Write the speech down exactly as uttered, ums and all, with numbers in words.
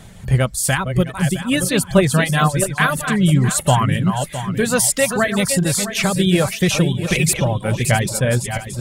pick up sap, but the easiest place right now is after you spawn in. There's a stick right next to this chubby official baseball that the guy says.